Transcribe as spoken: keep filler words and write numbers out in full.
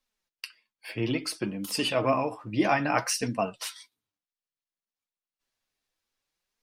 Felix benimmt sich aber auch wie eine Axt im Wald.